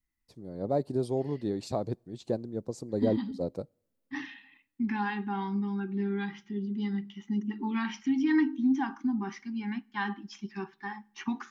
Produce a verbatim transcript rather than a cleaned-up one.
Gitmiyor ya. Belki de zorlu diye hitap etmiyor. Hiç kendim yapasım da gelmiyor zaten. Galiba ondan olabilir, uğraştırıcı bir yemek kesinlikle. Uğraştırıcı yemek deyince aklıma başka bir yemek geldi: içli köfte. Çok